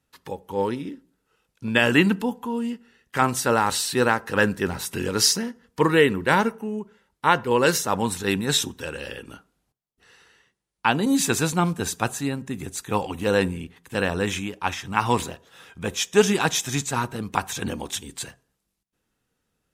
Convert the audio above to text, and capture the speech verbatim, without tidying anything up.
pokoj, Nelin pokoj, kancelář Sira Quentina Stillerse, prodejnu dárků a dole samozřejmě suterén. A nyní se seznamte s pacienty dětského oddělení, které leží až nahoře, ve čtyřicátém čtvrtém patře nemocnice.